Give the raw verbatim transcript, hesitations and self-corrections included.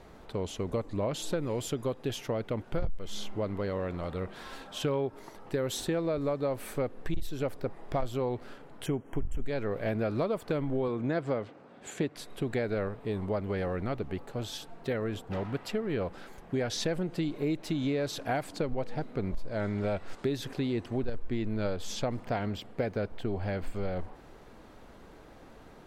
also got lost and also got destroyed on purpose one way or another. So there are still a lot of uh, pieces of the puzzle to put together, and a lot of them will never fit together in one way or another because there is no material. We are seventy, eighty years after what happened, and uh, basically it would have been uh, sometimes better to have uh,